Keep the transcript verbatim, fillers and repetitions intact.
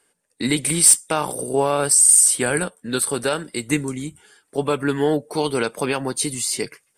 L'église paroissiale Notre-Dame est démolie, probablement au cours de la première moitié du siècle.